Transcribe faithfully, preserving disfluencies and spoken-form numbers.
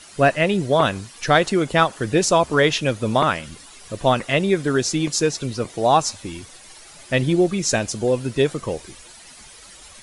Let any one try to account for this operation of the mind upon any of the received systems of philosophy, and he will be sensible of the difficulty.